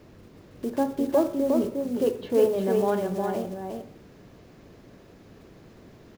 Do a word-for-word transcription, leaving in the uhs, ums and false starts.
Because people still need to take train in the morning, right?